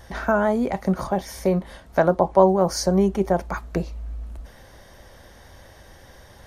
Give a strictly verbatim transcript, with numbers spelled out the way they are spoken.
hau ac yn chwerthin fel y bobl welson ni gyda'r babi.